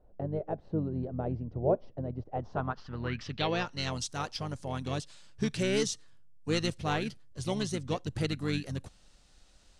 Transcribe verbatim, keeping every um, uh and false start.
and they're absolutely amazing to watch, and they just add so much to the league. So go out now and start trying to find guys. Who cares where they've played, as long as they've got the pedigree and the